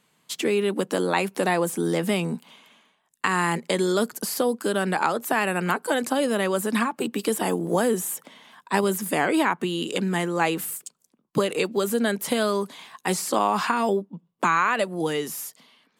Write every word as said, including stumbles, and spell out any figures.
frustrated with the life that I was living. And it looked so good on the outside. And I'm not going to tell you that I wasn't happy, because I was. I was very happy in my life. But it wasn't until I saw how bad it was